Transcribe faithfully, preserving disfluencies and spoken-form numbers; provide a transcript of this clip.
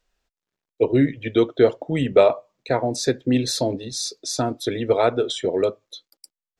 Rue du Docteur Couyba, quarante-sept mille cent dix Sainte-Livrade-sur-Lot